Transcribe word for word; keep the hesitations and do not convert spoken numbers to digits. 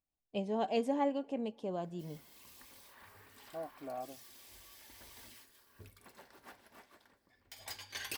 Eso, eso es algo que me quedó a Jimmy. Ah, claro.